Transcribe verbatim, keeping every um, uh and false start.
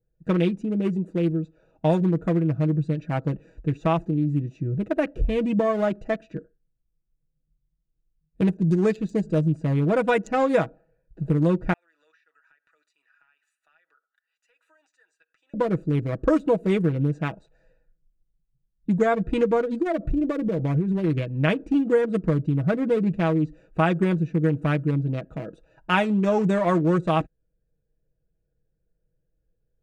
They come in eighteen amazing flavors. All of them are covered in one hundred percent chocolate. They're soft and easy to chew. They got that candy bar-like texture. And if the deliciousness doesn't sell you, what if I tell you that they're low-calorie, low-sugar, high-protein, high-fiber? Take, for instance, the peanut butter flavor, a personal favorite in this house. You grab a peanut butter, you grab a peanut butter Built Bar. Here's what you get. nineteen grams of protein, one hundred eighty calories, five grams of sugar, and five grams of net carbs. I know there are worse options.